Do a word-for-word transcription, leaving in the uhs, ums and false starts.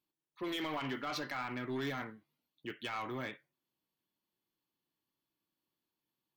พรุ่งนี้มันวันหยุดราชการเนี่ยรู้หรือยังหยุดยาวด้วย